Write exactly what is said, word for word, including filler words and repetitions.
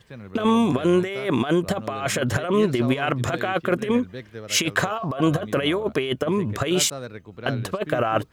वंदे मंथपाशधरम दिव्यार्भकाकृतिम शिखाबंधत्रयोपेतम भैष्यध्वकरार्चितम।